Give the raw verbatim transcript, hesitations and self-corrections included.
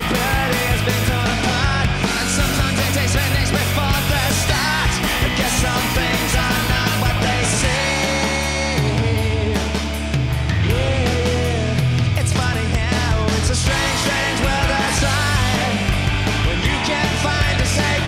Reality has been torn apart, and sometimes it takes finish before the start. I guess some things are not what they seem. Yeah, it's funny how it's a strange, strange world outside when you can't find a safe